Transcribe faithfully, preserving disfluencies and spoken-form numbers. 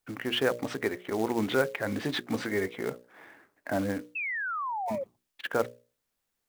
Çünkü şey yapması gerekiyor, vurulunca kendisi çıkması gerekiyor. Yani çıkart